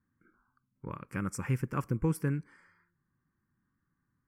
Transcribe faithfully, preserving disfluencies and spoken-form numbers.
وكانت صحيفة أفتنبوستن